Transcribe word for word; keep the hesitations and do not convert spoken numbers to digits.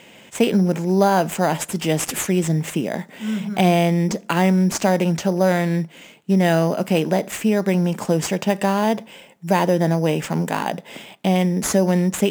Satan would love for us to just freeze in fear. Mm-hmm. And I'm starting to learn, you know, okay, let fear bring me closer to God rather than away from God. And so when Satan